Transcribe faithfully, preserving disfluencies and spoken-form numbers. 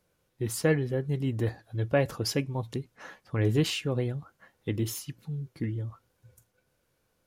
Les seuls annélides à ne pas être segmentés sont les échiuriens et les siponculiens.